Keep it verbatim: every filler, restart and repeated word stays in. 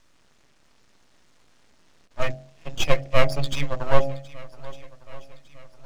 I checked access G one.